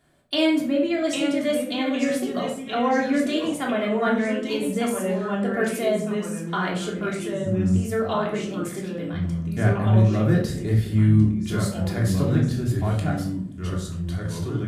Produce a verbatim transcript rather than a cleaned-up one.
And maybe you're listening to this and you're single, or you're dating someone and wondering, is this the person I should pursue? These are all great things to keep in mind. Yeah, and we'd love it if you just text a link to this podcast. Just text a link.